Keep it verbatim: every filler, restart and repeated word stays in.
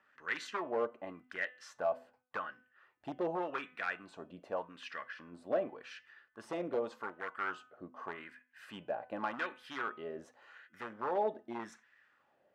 Brace your work and get stuff done. People who await guidance or detailed instructions languish. The same goes for workers who crave feedback. And my note here is, the world is